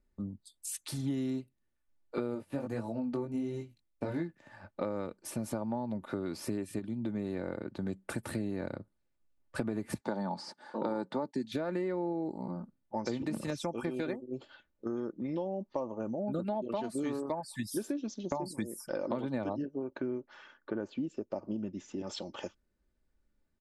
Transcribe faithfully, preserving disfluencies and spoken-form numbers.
skier, euh, faire des randonnées. T'as vu? Euh, sincèrement, donc euh, c'est c'est l'une de mes euh, de mes très très euh, très belles expériences. Euh, toi, t'es déjà allé au En T'as une Suisse. destination préférée? Euh, euh, non, pas vraiment. Je Non, peux non, dire, pas je en Suisse, veux. pas en Je Suisse, sais, je sais, je pas sais, en mais Suisse, euh, en alors je peux général. dire euh, que, que la Suisse est parmi mes destinations préférées.